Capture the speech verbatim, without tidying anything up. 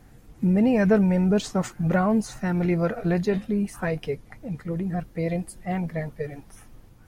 Many other members of Brown's family were allegedly psychic, including her parents and grandparents.